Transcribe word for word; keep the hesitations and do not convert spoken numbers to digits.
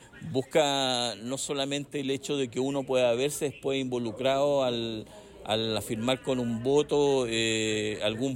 Busca no solamente el hecho de que uno pueda verse después involucrado al, al afirmar con un voto eh, algún